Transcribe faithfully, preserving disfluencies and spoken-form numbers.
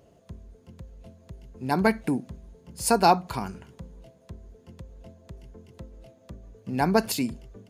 Number two. Sadab Khan. Number three.